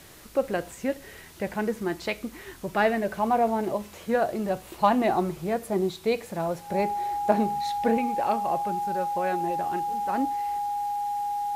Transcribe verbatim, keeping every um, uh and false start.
super platziert, der kann das mal checken. Wobei, wenn der Kameramann oft hier in der Pfanne am Herd seine Steaks rausbrät, dann springt auch ab und zu der Feuermelder an. Und dann